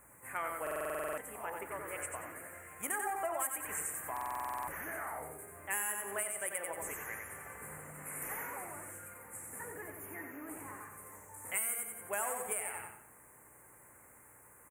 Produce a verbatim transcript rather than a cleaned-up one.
current way I think on the Xbox. You know what though? I think this is far. Unless they get a one victory. I'm gonna tear you in half. And well, yeah.